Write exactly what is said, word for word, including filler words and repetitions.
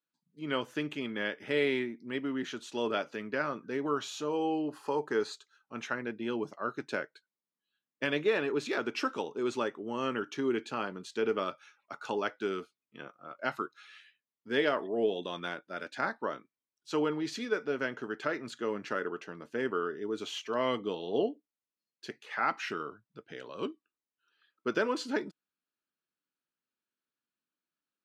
you know, thinking that, hey, maybe we should slow that thing down. They were so focused on trying to deal with Architect. And again, it was, yeah, the trickle. It was like one or two at a time instead of a, a collective you know, uh, effort. They got rolled on that that attack run. So when we see that the Vancouver Titans go and try to return the favor, it was a struggle to capture the payload. But then once the Titans